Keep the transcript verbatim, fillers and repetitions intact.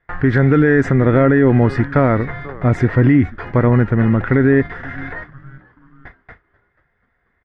پیژندل سندرغاړی او موسیقار آصف علي خپرونه ته مېلمه کړی دی.